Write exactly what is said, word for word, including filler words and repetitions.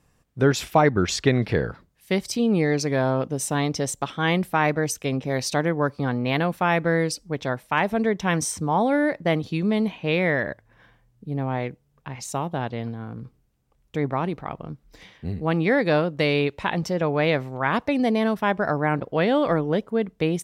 There's Fiber Skincare. Fifteen years ago, the scientists behind Fiber Skincare started working on nanofibers, which are five hundred times smaller than human hair. You know, I, I saw that in um, Three Body Problem. Mm. One year ago, they patented a way of wrapping the nanofiber around oil or liquid-based